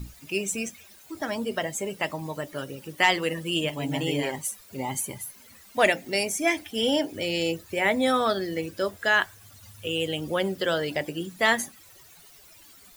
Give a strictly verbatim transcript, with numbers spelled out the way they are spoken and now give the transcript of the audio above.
¿Qué decís? Justamente para hacer esta convocatoria. ¿Qué tal? Buenos días, Buenos bienvenida. Días. Gracias. Bueno, me decías que eh, este año le toca el encuentro de catequistas